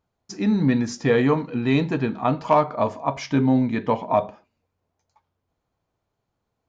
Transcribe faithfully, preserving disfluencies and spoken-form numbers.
Das Innenministerium lehnte den Antrag auf Abstimmung jedoch ab.